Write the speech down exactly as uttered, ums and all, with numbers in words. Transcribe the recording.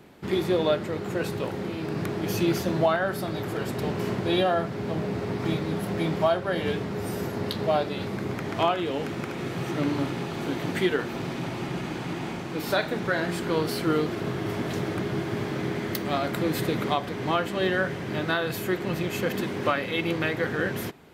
Piezoelectric crystal. You see some wires on the crystal. They are being, being vibrated by the audio from the computer. The second branch goes through uh, acoustic optic modulator, and that is frequency shifted by eighty megahertz.